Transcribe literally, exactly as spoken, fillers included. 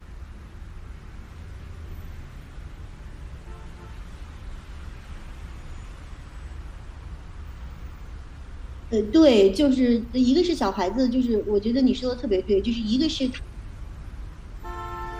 呃，对，就是一个是小孩子，就是我觉得你说的特别对，就是一个是